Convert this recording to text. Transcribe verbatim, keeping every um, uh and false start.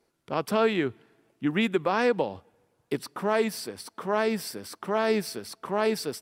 But I'll tell you, you read the Bible, it's crisis, crisis, crisis, crisis.